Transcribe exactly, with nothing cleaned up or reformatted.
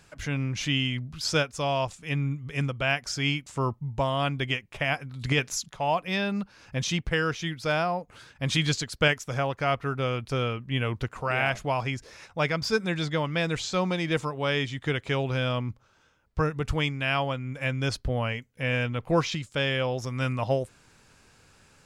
She sets off in in the back seat for Bond to get cat gets caught in, and she parachutes out, and she just expects the helicopter to to you know to crash yeah. while he's like, I'm sitting there just going, man, there's so many different ways you could have killed him pr- between now and and this point, and of course she fails, and then the whole